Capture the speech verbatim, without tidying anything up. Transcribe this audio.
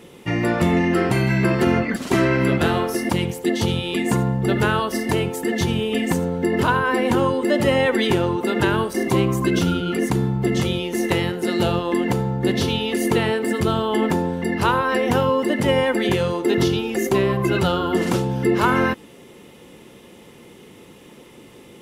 The mouse takes the cheese, the mouse takes the cheese. Hi-ho the dairy-o, the mouse takes the cheese. The cheese stands alone, the cheese stands alone. Hi-ho the dairy-o, the cheese stands alone. Hi